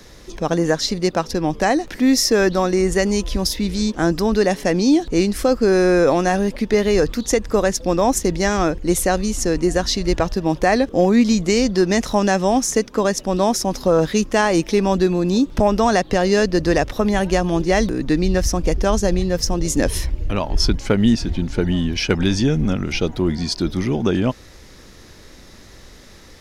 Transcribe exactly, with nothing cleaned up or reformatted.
par les archives départementales, plus dans les années qui ont suivi un don de la famille. Et une fois qu'on a récupéré toute cette correspondance, eh bien, les services des archives départementales ont eu l'idée de mettre en avant cette correspondance entre Rita et Clément de Mauny pendant la période de la Première Guerre mondiale de mille neuf cent quatorze à mille neuf cent dix-neuf. Alors cette famille, c'est une famille chablaisienne, le château existe toujours d'ailleurs.